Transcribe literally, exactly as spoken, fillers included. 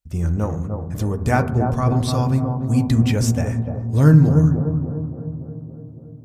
the unknown, and through adaptable problem solving, we do just that. Learn more